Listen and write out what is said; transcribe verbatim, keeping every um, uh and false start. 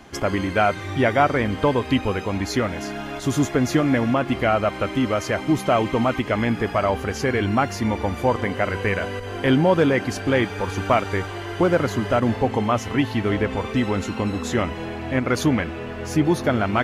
estabilidad y agarre en todo tipo de condiciones. Su suspensión neumática adaptativa se ajusta automáticamente para ofrecer el máximo confort en carretera. El Model X Plaid, por su parte, puede resultar un poco más rígido y deportivo en su conducción. En resumen, si buscan la máxima